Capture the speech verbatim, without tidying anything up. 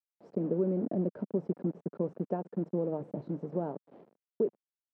the women and the couples who come to the course, because dads come to all of our sessions as well. Which